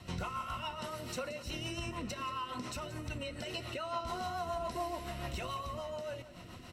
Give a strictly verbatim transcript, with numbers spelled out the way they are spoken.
강철의 심장 천둥이 내게 펴고 겨울